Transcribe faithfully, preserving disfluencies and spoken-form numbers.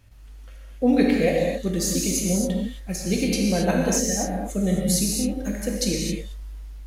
Umgekehrt wurde Sigismund als legitimer Landesherr von den Hussiten akzeptiert.